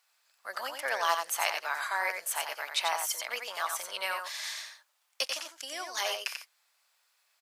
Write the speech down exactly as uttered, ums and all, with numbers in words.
We're going through a lot inside of our heart, inside of our chest, and everything else, and you know, it can feel like